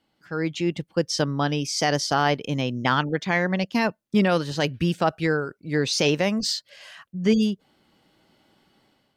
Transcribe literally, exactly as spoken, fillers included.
encourage you to put some money set aside in a non-retirement account, you know, just like beef up your, your savings. The